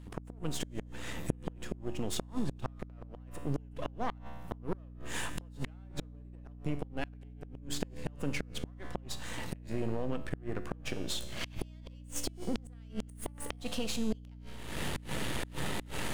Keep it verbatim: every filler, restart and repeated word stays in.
performance studio and play two original songs and talk about a life lived a lot on the road. Plus, guides are ready to help people navigate the new state health insurance marketplace as the enrollment period approaches. And a student-designed sex education week